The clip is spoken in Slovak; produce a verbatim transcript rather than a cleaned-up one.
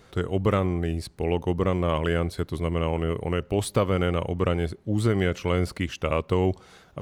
To je obranný spolok, obranná aliancia, to znamená, on je, on je postavené na obrane územia členských štátov a